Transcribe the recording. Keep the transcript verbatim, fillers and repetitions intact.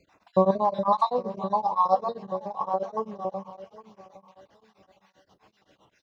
No, I don't know, I don't know, I don't know.